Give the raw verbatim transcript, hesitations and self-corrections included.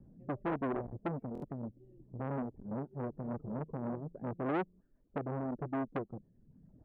จะช่วยดูแลซึ่งกันและกันและในฐานะอายการของนครลอสแอนเจลิสจะดำเนินคดีเกี่ยวกับ